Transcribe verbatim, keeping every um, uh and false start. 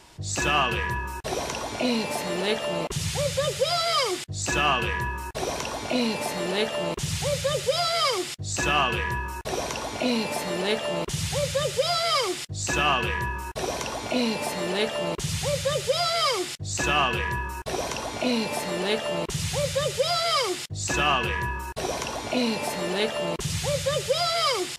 Solid. It's liquid. It's a gas. Solid. It's liquid. It's a gas. Solid. It's liquid. It's a gas. Solid. It's liquid. It's a gas. Solid. It's liquid. It's a gas. Solid. It's liquid. It's a gas.